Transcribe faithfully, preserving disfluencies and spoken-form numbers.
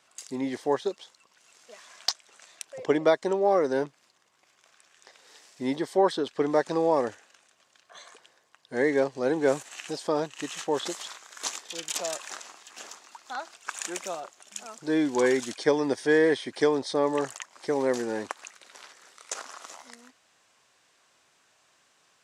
You need your forceps? Yeah. I'll put him back in the water then. You need your forceps, put him back in the water. There you go, let him go. That's fine, get your forceps. Wade, you caught. Huh? You're caught. Oh. Dude, Wade, you're killing the fish, you're killing summer, killing everything.